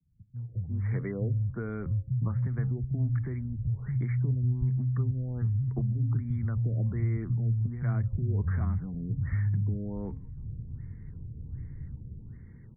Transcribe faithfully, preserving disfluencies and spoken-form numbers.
heavyest vlastně ve věku, který ještě není úplně obvyklý na to, aby velcí hráči odcházeli do